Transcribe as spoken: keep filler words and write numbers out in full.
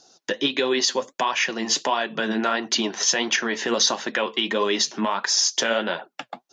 The egoist was partially inspired by the nineteenth century philosophical egoist Max Stirner.